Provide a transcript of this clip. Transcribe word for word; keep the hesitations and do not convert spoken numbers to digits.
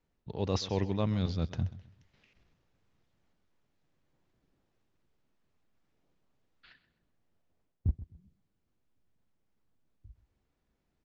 O da sorgulanmıyor zaten.